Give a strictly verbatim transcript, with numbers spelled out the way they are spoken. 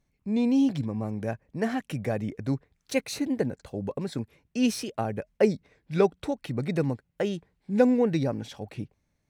ꯅꯤꯅꯤꯒꯤ ꯃꯃꯥꯡꯗ ꯅꯍꯥꯛꯀꯤ ꯒꯥꯔꯤ ꯑꯗꯨ ꯆꯦꯛꯁꯤꯟꯗꯅ ꯊꯧꯕ ꯑꯃꯁꯨꯡ ꯏ ꯁꯤ ꯑꯥꯔꯗ ꯑꯩ ꯂꯧꯊꯣꯛꯈꯤꯕꯒꯤꯗꯃꯛ ꯑꯩ ꯅꯉꯣꯟꯗ ꯌꯥꯝꯅ ꯁꯥꯎꯈꯤ꯫